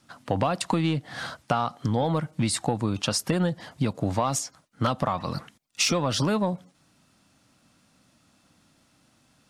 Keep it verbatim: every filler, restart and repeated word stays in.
по батькові та номер військової частини, в яку вас направили. Що важливо,